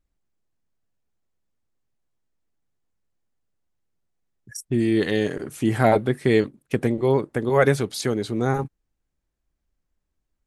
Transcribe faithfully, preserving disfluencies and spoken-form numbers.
Sí, eh, fíjate que, que tengo, tengo varias opciones. Una